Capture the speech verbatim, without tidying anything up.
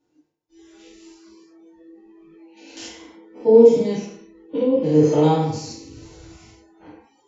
познер тур де франс.